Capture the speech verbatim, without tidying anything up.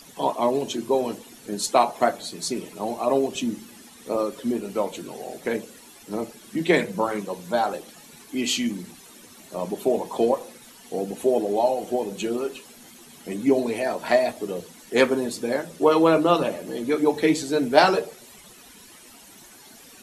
I want you to go and, and stop practicing sin. I don't, I don't want you uh, committing adultery no more, okay? Uh, you can't bring a valid issue uh, before the court or before the law, before the judge, and you only have half of the evidence there. Well, well, another half, man. Your, your case is invalid.